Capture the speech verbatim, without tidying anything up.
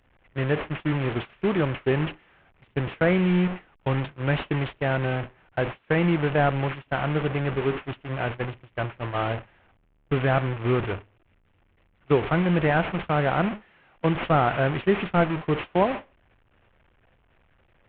in den letzten Zügen ihres Studiums sind. Ich bin Trainee und möchte mich gerne als Trainee bewerben, muss ich da andere Dinge berücksichtigen, als wenn ich mich ganz normal bewerben würde. So, fangen wir mit der ersten Frage an. Und zwar, ähm, ich lese die Frage kurz vor.